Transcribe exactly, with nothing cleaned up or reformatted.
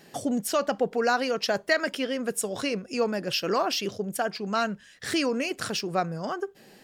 החומצות הפופולריות שאתם מכירים וצורכים היא אומגה שלוש, היא חומצת שומן חיונית, חשובה מאוד.